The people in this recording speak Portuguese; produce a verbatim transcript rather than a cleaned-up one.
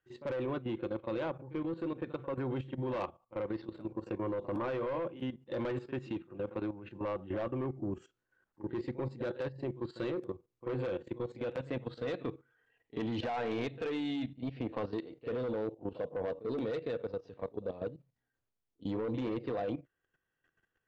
disse para ele uma dica, né? Eu falei, ah, por que você não tenta fazer o vestibular? Para ver se você não consegue uma nota maior e é mais específico, né? Fazer o vestibular já do meu curso. Porque se conseguir até cem por cento, pois é, se conseguir até cem por cento, ele já entra e, enfim, fazer, querendo ou não, o curso aprovado pelo M E C, né, apesar de ser faculdade, e o ambiente lá é